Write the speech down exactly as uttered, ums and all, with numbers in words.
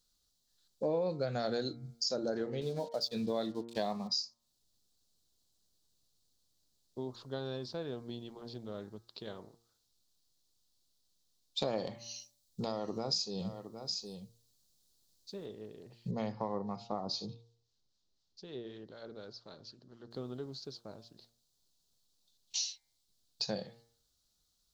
O ganar el salario mínimo haciendo algo que amas. Uf, ganar el salario mínimo haciendo algo que amo. Sí, la verdad sí, la verdad sí. Sí, Mejor, más fácil. sí, la verdad es fácil. Lo que a uno le gusta es fácil. Sí.